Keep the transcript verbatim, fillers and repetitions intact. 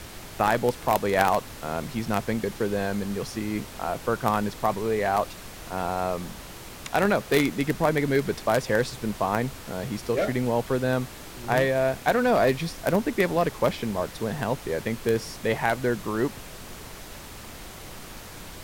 Thibel's probably out. Um, he's not been good for them, and you'll see uh, Furkan is probably out. Um, I don't know. They they could probably make a move, but Tobias Harris has been fine. Uh, he's still yep. shooting well for them. Mm-hmm. I uh, I don't know. I just I don't think they have a lot of question marks when healthy. I think this they have their group.